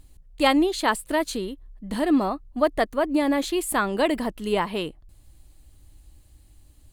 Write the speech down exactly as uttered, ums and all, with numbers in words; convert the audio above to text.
त्यांनी शास्त्राची धर्म व तत्त्वज्ञानाशी सांगड घातली आहे.